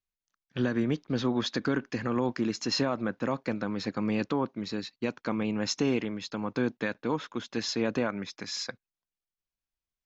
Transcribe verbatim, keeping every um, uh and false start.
Läbi mitmesuguste kõrgtehnoloogiliste seadmete rakendamisega meie tootmises jätkame investeerimist oma töötajate oskustesse ja teadmistesse.